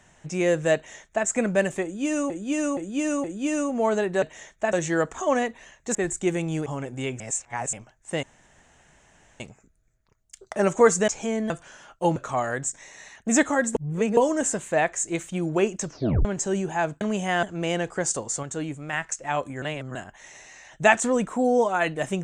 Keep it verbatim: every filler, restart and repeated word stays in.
idea that that's going to benefit you, you, you, you more than it does that does your opponent, just that it's giving you opponent the exact same thing. And of course, then ten of Omega cards. These are cards with bonus effects if you wait to play them until you have, then we have mana crystals, so until you've maxed out your mana. That's really cool. I, I think